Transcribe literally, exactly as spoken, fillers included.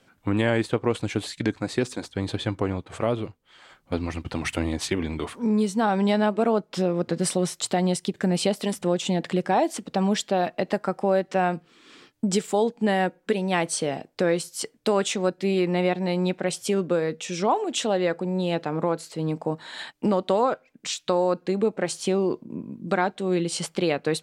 У меня есть вопрос насчет скидок на сестринство. Я не совсем понял эту фразу. Возможно, потому что у меня нет сиблингов. Не знаю, мне наоборот вот это словосочетание «скидка на сестринство» очень откликается, потому что это какое-то дефолтное принятие. То есть то, чего ты, наверное, не простил бы чужому человеку, не там родственнику, но то, что ты бы простил брату или сестре. То есть